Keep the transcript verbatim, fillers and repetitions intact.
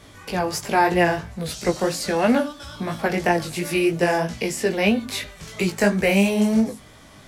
que a Austrália nos proporciona, uma qualidade de vida excelente e também